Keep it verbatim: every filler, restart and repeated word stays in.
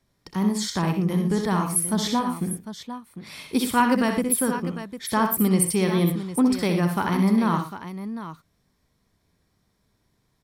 eines steigenden Bedarfs verschlafen. Ich frage bei Bezirken, Staatsministerien und Trägervereinen nach.